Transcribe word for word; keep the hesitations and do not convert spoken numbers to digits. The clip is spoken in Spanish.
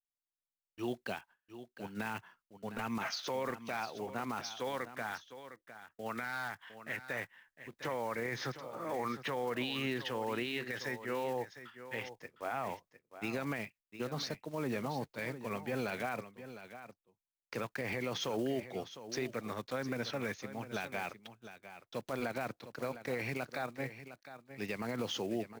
yuca, yuca, una, una mazorca, una mazorca, una, este, un chorizo, un chorizo, chorizo, qué sé yo, este, wow, dígame, yo no sé cómo le llaman a ustedes en Colombia el lagarto, creo que es el osobuco, sí, pero nosotros en Venezuela le decimos lagarto, sopa de lagarto, creo que es la carne, le llaman el osobuco.